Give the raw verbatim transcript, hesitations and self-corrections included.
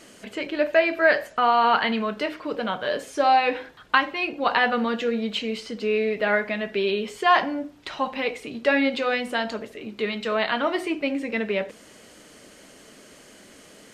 Particular favourites are any more difficult than others. So I think whatever module you choose to do, there are going to be certain topics that you don't enjoy and certain topics that you do enjoy, and obviously things are going to be a